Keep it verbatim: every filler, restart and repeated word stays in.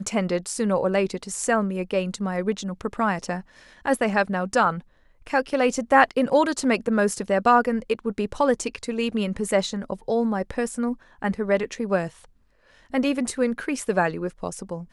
intended sooner or later to sell me again to my original proprietor, as they have now done, calculated that, in order to make the most of their bargain, it would be politic to leave me in possession of all my personal and hereditary worth, and even to increase the value if possible.